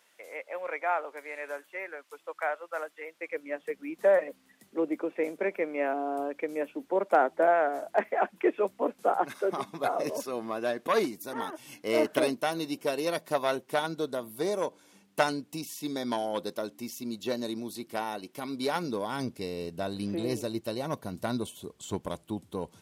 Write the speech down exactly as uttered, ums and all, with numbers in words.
è, è un regalo che viene dal cielo, in questo caso dalla gente che mi ha seguita e lo dico sempre, che mi ha, che mi ha supportata e anche sopportata. No, diciamo. Beh, insomma, dai, poi insomma, eh, trenta anni di carriera cavalcando davvero tantissime mode, tantissimi generi musicali, cambiando anche dall'inglese sì. all'italiano, cantando so- soprattutto